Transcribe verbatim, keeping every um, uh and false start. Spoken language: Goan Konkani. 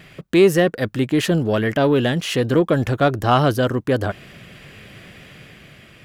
पेझॅप ऍप्लिकेशन वॉलेटावयल्यान शेद्रो कंठकाक धा हजार रुपया धाड.